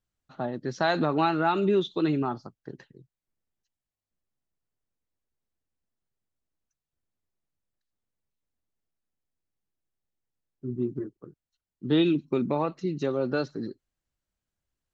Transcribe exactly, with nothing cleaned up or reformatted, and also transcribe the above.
खाए थे, शायद भगवान राम भी उसको नहीं मार सकते थे। जी बिल्कुल। बिल्कुल बहुत ही जबरदस्त।